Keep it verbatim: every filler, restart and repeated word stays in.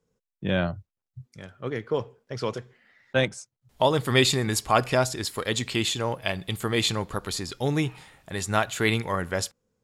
Yeah. Yeah. Okay, cool. Thanks, Walter. Thanks. All information in this podcast is for educational and informational purposes only and is not trading or investment.